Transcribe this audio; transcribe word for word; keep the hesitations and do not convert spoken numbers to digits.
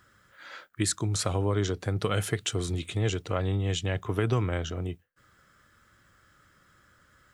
Výskum sa hovorí, že tento efekt, čo vznikne, že to ani nie je nejako vedomé, že oni